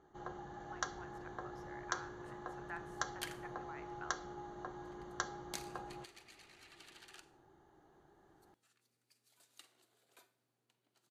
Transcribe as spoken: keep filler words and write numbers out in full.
like one step closer. Um, and so that's, that's exactly why I developed.